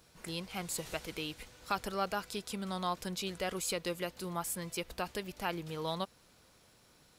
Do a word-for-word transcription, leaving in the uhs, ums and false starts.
həmsöhbəti deyib. Xatırladaq ki, iki min on altıncı ildə Rusiya Dövlət Dumasının deputatı Vitaliy Milonov